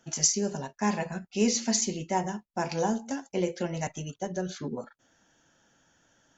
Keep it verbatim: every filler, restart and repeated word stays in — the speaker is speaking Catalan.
l'organització de la càrrega que és facilitada per l'alta electronegativitat del fluor.